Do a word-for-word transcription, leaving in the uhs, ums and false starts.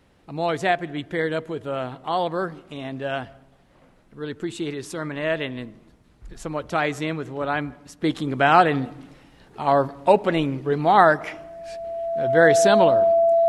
I'm always happy to be paired up with uh, Oliver, and uh, I really appreciate his sermon, Ed, and it somewhat ties in with what I'm speaking about. And our opening remark, uh, very similar.